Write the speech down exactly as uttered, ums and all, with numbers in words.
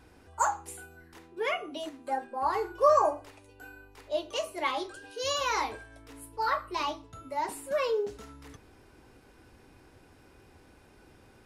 Oops! Where did the ball go? It is right here. Spotlight the swing.